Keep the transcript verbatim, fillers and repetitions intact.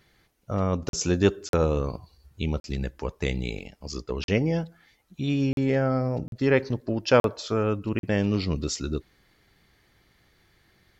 а, да следят а, имат ли неплатени задължения и а, директно получават, а, дори не е нужно да следят